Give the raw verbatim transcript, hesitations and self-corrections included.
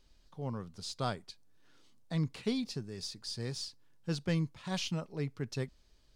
corner of the state. And key to their success has been passionately protecting